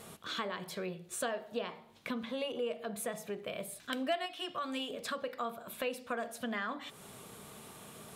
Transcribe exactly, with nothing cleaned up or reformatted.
highlightery. So yeah, completely obsessed with this. I'm gonna keep on the topic of face products for now.